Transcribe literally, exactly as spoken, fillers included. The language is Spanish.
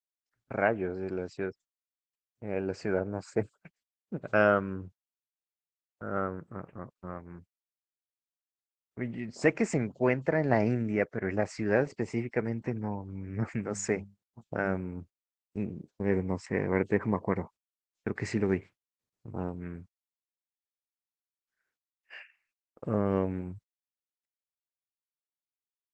Rayos de la ciudad. Eh, la ciudad, no sé. Am, am, am, am, am. Oye, sé que se encuentra en la India, pero en la ciudad específicamente no, no, no sé. Am, mm, a ver, no sé, a ver, déjame acuerdo. Creo que sí lo vi. Am, am,